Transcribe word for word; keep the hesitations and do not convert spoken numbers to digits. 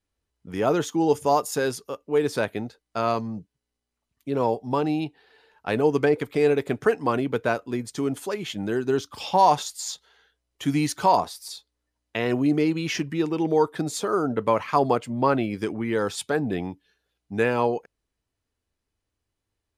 The other school of thought says, uh, wait a second, um, you know, money, I know the Bank of Canada can print money, but that leads to inflation. There, there's costs to these costs. And we maybe should be a little more concerned about how much money that we are spending now.